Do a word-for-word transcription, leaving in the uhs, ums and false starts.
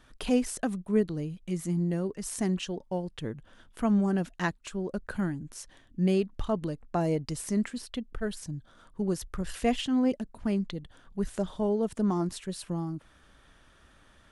Case of Gridley is in no essential altered from one of actual occurrence, made public by a disinterested person who was professionally acquainted with the whole of the monstrous wrong.